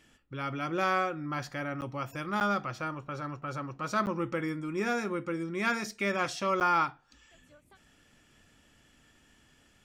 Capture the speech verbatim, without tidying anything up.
Bla, bla, bla, máscara no puedo hacer nada, pasamos, pasamos, pasamos, pasamos, voy perdiendo unidades, voy perdiendo unidades, queda sola